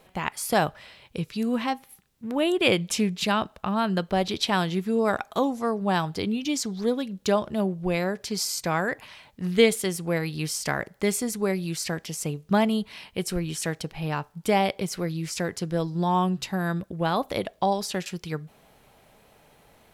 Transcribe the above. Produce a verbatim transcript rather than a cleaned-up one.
that. So if you have waited to jump on the budget challenge, if you are overwhelmed and you just really don't know where to start, this is where you start. This is where you start to save money. It's where you start to pay off debt. It's where you start to build long-term wealth. It all starts with your